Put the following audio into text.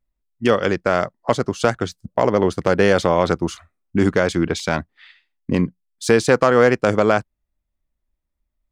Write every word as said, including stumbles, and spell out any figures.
Joo, eli tämä asetus sähköisistä palveluista tai D S A-asetus lyhykäisyydessään, niin se, se tarjoaa erittäin hyvän lähtökohdan